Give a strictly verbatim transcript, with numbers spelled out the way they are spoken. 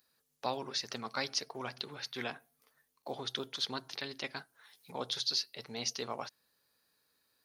Paulus ja tema kaitsja kuulati uuesti üle, kohus tutvus materjalidega ning otsustas, et meest ei vabastata.